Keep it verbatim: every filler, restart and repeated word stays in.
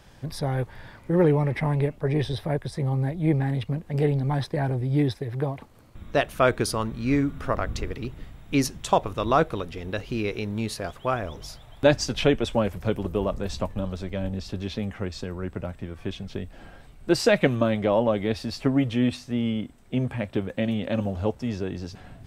So we really want to try and get producers focusing on that ewe management and getting the most out of the ewes they've got. That focus on ewe productivity is top of the local agenda here in New South Wales. That's the cheapest way for people to build up their stock numbers again, is to just increase their reproductive efficiency. The second main goal, I guess, is to reduce the impact of any animal health diseases.